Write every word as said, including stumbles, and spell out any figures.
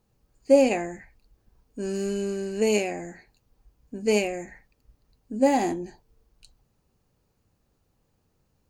there, there, there, then.